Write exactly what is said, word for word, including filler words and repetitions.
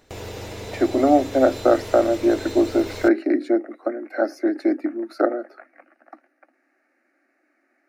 چگونه ممکن است بر سندیت گزارش‌هایی که ایجاد می‌کنیم تاثیر جدی بگذارد؟